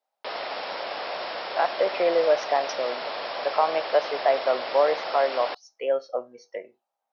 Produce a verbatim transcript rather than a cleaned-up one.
After Thriller was cancelled, the comic was retitled Boris Karloff's Tales of Mystery.